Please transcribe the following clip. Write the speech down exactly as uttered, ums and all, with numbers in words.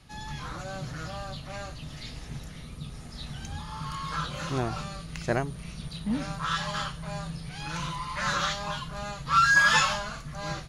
Nah, seram. Hmm?